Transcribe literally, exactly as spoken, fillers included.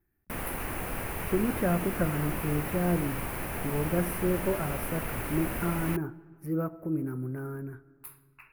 Kimu kyakutaano ekyali ng'ogasseeko asatu ne ana ziba kkumi na munaana.